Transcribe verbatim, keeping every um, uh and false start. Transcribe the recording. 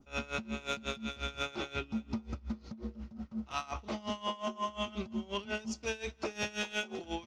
Apprendre, nous respecter, oh